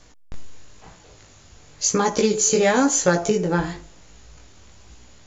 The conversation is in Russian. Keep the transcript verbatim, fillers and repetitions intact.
смотреть сериал сваты два